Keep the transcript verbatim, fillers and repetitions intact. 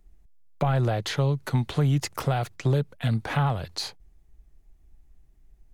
Bilateral complete cleft lip and palate.